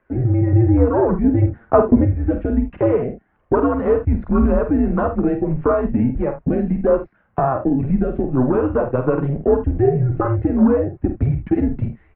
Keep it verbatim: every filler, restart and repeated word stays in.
You think I'll commit this actually care? What on earth is going to happen in Nazareth on Friday when leaders uh, or leaders of the world are gathering, or today in Sandton West, the B twenty